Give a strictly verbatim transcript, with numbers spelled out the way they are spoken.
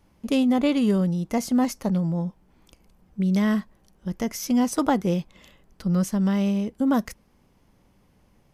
でなれるようにいたしましたのも、皆私がそばで殿様へうまく